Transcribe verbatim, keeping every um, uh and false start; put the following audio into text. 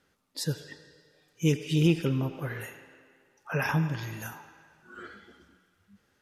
सब एक यही कलमा पढ़ ले, अल्हम्दुलिल्लाह।